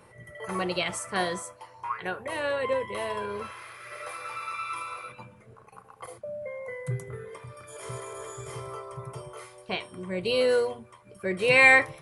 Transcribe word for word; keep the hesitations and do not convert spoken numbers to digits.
I'm gonna guess, because I don't know, I don't know. Okay, Verdier, Verdier.